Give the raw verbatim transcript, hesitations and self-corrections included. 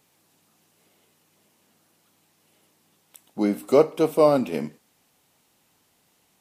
We've got to find him.